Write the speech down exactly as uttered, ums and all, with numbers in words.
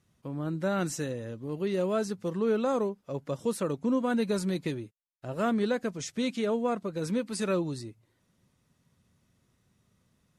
قومندان صاحب هغوی یوازې پر لویو لارو او پخو سړکونو باندې ګزمې کوي. هغه مې لکه په شپې کې یو وار په ګزمې پسې راووځي.